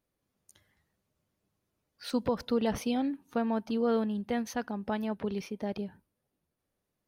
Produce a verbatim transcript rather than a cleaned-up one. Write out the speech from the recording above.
Su postulación fue motivo de una intensa campaña publicitaria.